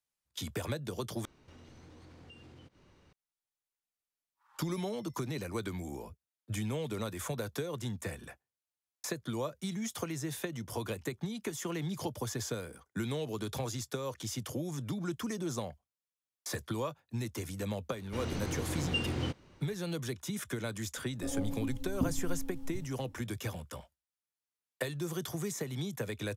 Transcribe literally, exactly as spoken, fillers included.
qui permettent de retrouver... Tout le monde connaît la loi de Moore, du nom de l'un des fondateurs d'Intel. Cette loi illustre les effets du progrès technique sur les microprocesseurs. Le nombre de transistors qui s'y trouvent double tous les deux ans. Cette loi n'est évidemment pas une loi de nature physique, mais un objectif que l'industrie des semi-conducteurs a su respecter durant plus de quarante ans. Elle devrait trouver sa limite avec la